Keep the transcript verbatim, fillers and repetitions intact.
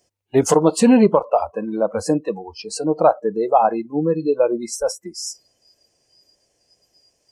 Le informazioni riportate nella presente voce sono tratte dai vari numeri della rivista stessa.